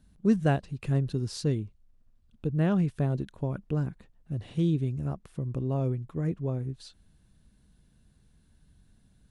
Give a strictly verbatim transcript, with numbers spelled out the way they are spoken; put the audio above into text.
With that he came to the sea, but now he found it quite black and heaving up from below in great waves.